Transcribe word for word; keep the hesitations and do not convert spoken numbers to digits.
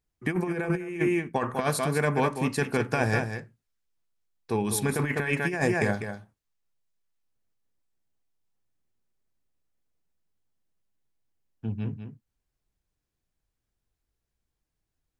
YouTube वगैरह भी podcast वगैरह बहुत फीचर करता है, तो उसमें कभी ट्राई किया है क्या? हम्म।